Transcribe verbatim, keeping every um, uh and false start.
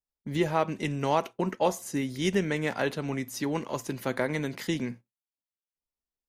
Wir haben in Nord- und Ostsee jede Menge alter Munition aus den vergangenen Kriegen.